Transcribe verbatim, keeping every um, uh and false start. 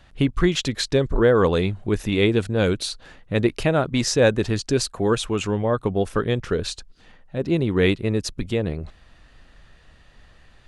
He preached extemporarily, with the aid of notes, and it cannot be said that his discourse was remarkable for interest, at any rate in its beginning.